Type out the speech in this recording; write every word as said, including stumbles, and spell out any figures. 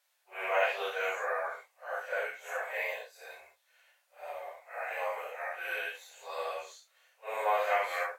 we might look over our, our coats, our pants, and uh, our helmet, our boots, gloves. Well, a lot of times our